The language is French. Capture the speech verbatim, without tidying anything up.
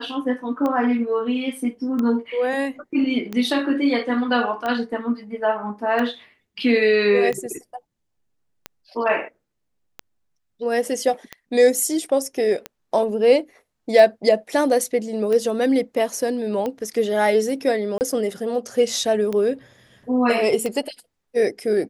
chance d'être encore à l'île Maurice et tout. Donc, Ouais, les- de chaque côté, il y a tellement d'avantages et tellement de désavantages que, ouais, c'est ouais, Ouais, c'est sûr. Mais aussi, je pense que en vrai, il y a, il y a plein d'aspects de l'île Maurice. Genre, même les personnes me manquent parce que j'ai réalisé qu'à l'île Maurice, on est vraiment très chaleureux. Euh, ouais, et c'est peut-être un truc que,